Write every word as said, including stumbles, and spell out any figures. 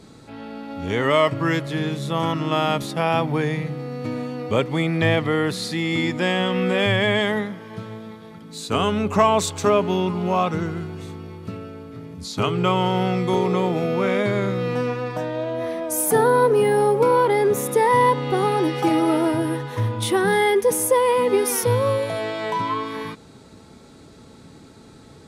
There are bridges on life's highway, but we never see them there. Some cross troubled waters, some don't go nowhere. Some you wouldn't step on if you were trying to save your soul.